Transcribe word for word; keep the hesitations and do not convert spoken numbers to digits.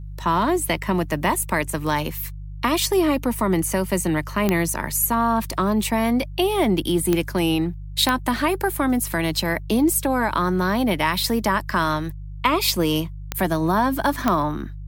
Paws that come with the best parts of life. Ashley high-performance sofas and recliners are soft, on-trend, and easy to clean. Shop the high-performance furniture in-store or online at ashley dot com. Ashley, for the love of home.